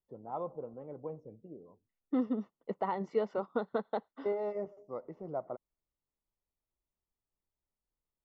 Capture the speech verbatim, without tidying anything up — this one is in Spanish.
Emocionado, pero no en el buen sentido. Estás ansioso. Eso, esa es la palabra.